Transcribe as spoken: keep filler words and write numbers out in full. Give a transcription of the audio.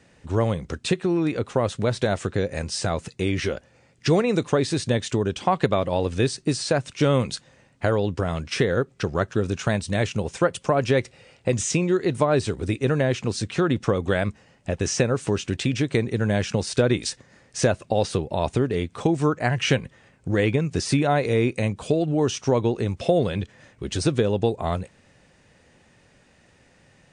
growing, particularly across West Africa and South Asia. Joining the Crisis Next Door to talk about all of this is Seth Jones, Harold Brown Chair, Director of the Transnational Threats Project, and Senior Advisor with the International Security Program at the Center for Strategic and International Studies. Seth also authored A Covert Action, Reagan, the C I A, and Cold War Struggle in Poland, which is available on